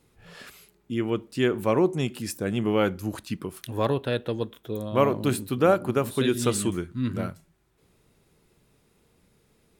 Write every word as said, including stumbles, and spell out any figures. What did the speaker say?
И вот те воротные кисты, они бывают двух типов. Ворота – это вот… Ворот, то есть туда, куда входят сосуды. Угу. Да.